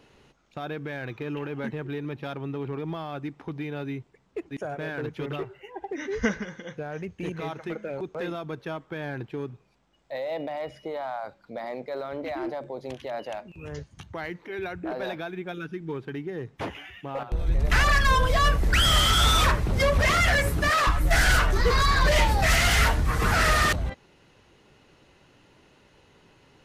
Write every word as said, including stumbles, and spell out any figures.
सारे बहन के लोड़े बैठे हैं प्लेन में, चार बंदों को छोड़ के। माँ दी फुदीना दी भैन चोदा कार्तिक कुत्ते दा बच्चा भैन चोद। ए बहस किया बहन के लौंडे आजा कोचिंग के आजा फाइट के लौंडे पहले गाली निकालना सीख भोसड़ी के। मार You better stop! Stop!